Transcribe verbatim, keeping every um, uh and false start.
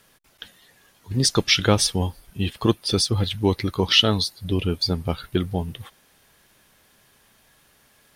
Ognisko przygasło i wkrótce słychać było tylko chrzęst dury w zębach wielbłądów.